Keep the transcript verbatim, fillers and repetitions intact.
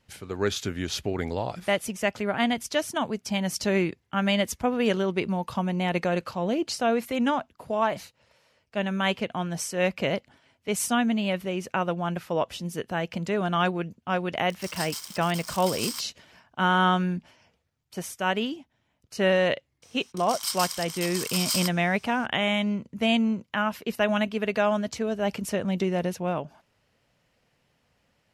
for the rest of your sporting life. That's exactly right. And it's just not with tennis too. I mean, it's probably a little bit more common now to go to college. So if they're not quite going to make it on the circuit, there's so many of these other wonderful options that they can do. And I would I would advocate going to college um, to study, to hit lots like they do in, in America. And then uh, if they want to give it a go on the tour, they can certainly do that as well.